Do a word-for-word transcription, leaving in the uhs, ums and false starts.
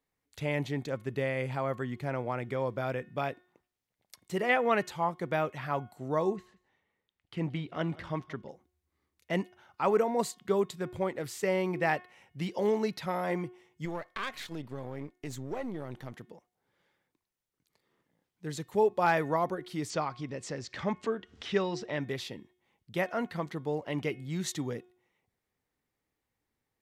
tangent of the day, however you kind of want to go about it. But today I want to talk about how growth can be uncomfortable. And I would almost go to the point of saying that the only time you are actually growing is when you're uncomfortable. There's a quote by Robert Kiyosaki that says, "Comfort kills ambition. Get uncomfortable and get used to it,